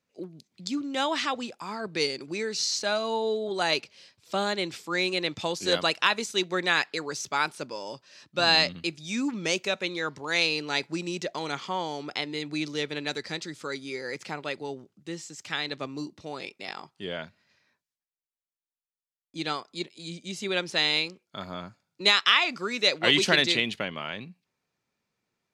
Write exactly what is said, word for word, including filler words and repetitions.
you know how we are, Ben. We're so like fun and freeing and impulsive. Yeah. Like, obviously we're not irresponsible, but mm. if you make up in your brain, like, we need to own a home and then we live in another country for a year, it's kind of like, well, this is kind of a moot point now. Yeah. You don't, you, you see what I'm saying? Uh-huh. Now, I agree that what Are you we trying to do, change my mind?